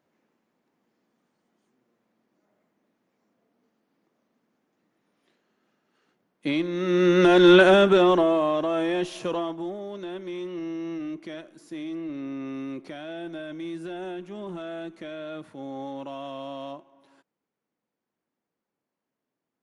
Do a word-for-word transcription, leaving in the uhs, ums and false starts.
إن الأبرار يشربون من كأس كان مزاجها كافوراً